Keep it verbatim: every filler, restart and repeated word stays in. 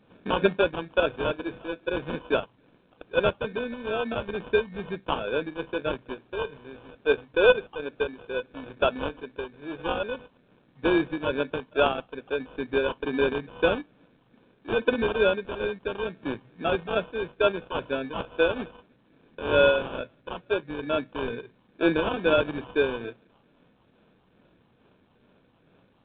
Maganda vantagem, agradeceu presencial. Ela também não agradeceu digital. A Universidade de Presbítero, digitamente inteligível, desde noventa e quatro, para a primeira edição, e o primeiro ano pela interrompido. Mas nós estamos fazendo ações para pedir, não que, em nome da